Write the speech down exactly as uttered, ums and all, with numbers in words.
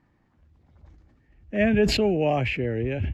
And it's a wash area.